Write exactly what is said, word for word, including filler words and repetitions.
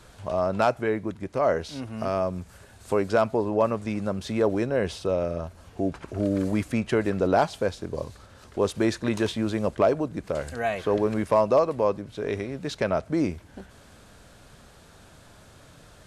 uh, not very good guitars. Mm-hmm. um, for example, one of the NAMSIA winners uh, who, who we featured in the last festival was basically just using a plywood guitar. Right. So when we found out about it, we said, hey, this cannot be.